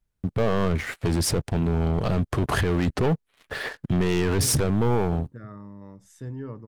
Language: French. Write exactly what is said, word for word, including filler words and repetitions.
Pas, hein, je faisais ça pendant à peu près huit ans. Mais récemment, T'es un senior